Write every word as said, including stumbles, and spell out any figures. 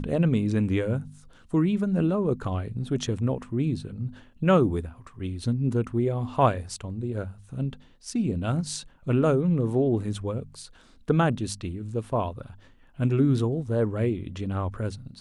enemies in the earth, for even the lower kinds, which have not reason, know without reason that we are highest on the earth, and see in us, alone of all his works, the majesty of the Father, and lose all their rage in our presence.